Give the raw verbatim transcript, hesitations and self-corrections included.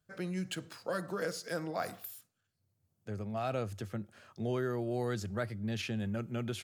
helping you to progress in life. There's a lot of different lawyer awards and recognition, and no, no disrespect